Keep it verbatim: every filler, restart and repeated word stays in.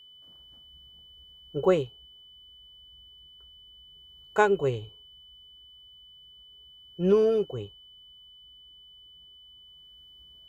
ngwe kangwe nungwe